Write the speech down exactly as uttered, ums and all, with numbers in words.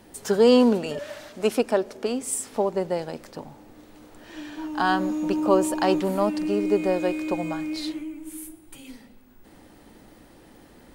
Extremely difficult piece for the director, um, because I do not give the director much.